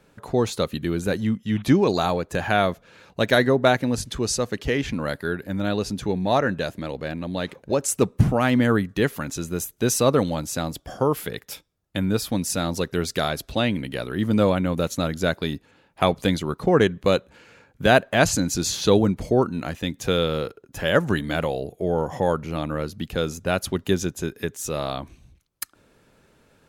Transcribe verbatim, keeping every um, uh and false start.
core stuff you do is that you you do allow it to have, like, I go back and listen to a Suffocation record and then I listen to a modern death metal band and I'm like, what's the primary difference? Is this this other one sounds perfect and this one sounds like there's guys playing together, even though I know that's not exactly how things are recorded, but that essence is so important, I think, to to every metal or hard genres, because that's what gives it its uh